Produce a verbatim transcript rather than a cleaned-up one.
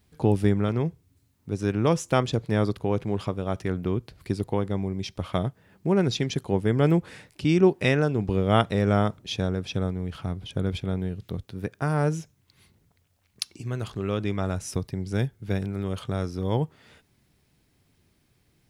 קרובים לנו, וזה לא סתם שהפנייה הזאת קורית מול חברת ילדות, כי זה קורה גם מול משפחה, מול אנשים שקרובים לנו, כאילו אין לנו ברירה, אלא שהלב שלנו יכאב, שהלב שלנו ירטוט. ואז, אם אנחנו לא יודעים מה לעשות עם זה, ואין לנו איך לעזור,